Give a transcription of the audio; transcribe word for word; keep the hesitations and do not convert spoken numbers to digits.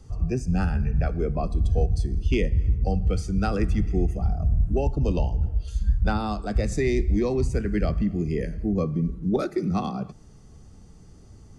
This man that we're about to talk to here on Personality Profile. Welcome along. Now, like I say, we always celebrate our people here who have been working hard